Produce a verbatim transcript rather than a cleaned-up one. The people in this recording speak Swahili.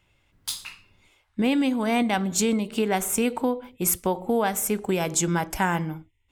Mimi huenda mjini kila siku isipokuwa siku ya Jumatano.